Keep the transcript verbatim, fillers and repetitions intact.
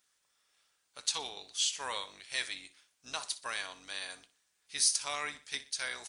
A tall, strong, heavy, nut-brown man, his tarry pigtail